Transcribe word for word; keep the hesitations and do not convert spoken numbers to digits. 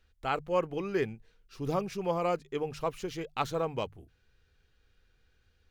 তারপর বললেন সুধাংশু মহারাজ এবং সবশেষে আসারাম বাপু।